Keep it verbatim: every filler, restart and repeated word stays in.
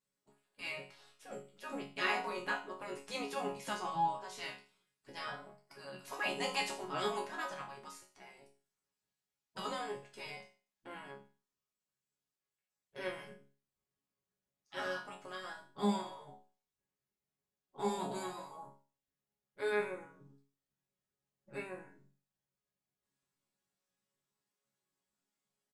예, 좀, 좀 야해 보인다? 뭐 그런 느낌이 좀 있어서 사실 그냥 그 소매 있는 게 조금 마음은 편하더라고, 입었을 때. 너는 이렇게 음, 음. 아, 그렇구나. 어, 어, 어, 음, 음,